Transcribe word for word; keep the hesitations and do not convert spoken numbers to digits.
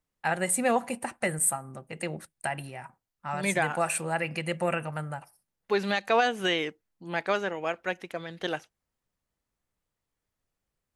A ver, decime vos qué estás pensando, qué te gustaría. A ver si te puedo Mira, ayudar, en qué te puedo recomendar. pues me acabas de, me acabas de robar prácticamente las